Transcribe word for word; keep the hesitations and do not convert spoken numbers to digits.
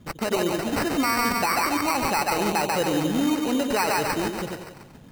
Putting peace of mind back in car shopping by putting you in the driver's seat